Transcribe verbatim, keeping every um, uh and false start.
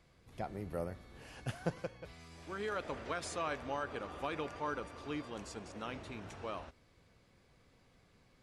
Got me, brother. We're here at the West Side Market, a vital part of Cleveland since nineteen twelve.